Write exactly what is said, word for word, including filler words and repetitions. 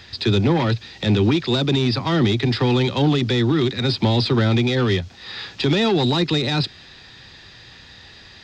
to the north, and the weak Lebanese army controlling only Beirut and a small surrounding area. Gemayel will likely ask